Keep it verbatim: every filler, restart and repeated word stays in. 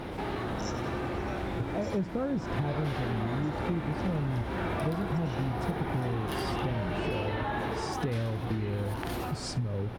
As far as taverns are used to, this one doesn't have the typical stench of stale beer, smoke,